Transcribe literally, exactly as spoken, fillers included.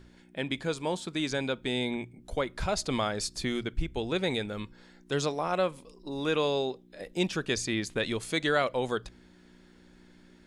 And because most of these end up being quite customized to the people living in them, there's a lot of little intricacies that you'll figure out over time.